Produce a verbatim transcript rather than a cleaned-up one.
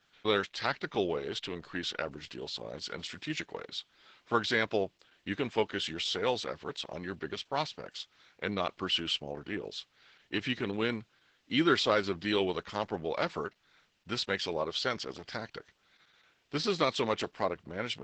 There's tactical ways to increase average deal size and strategic ways. For example, you can focus your sales efforts on your biggest prospects and not pursue smaller deals. If you can win either size of deal with a comparable effort, this makes a lot of sense as a tactic. This is not so much a product management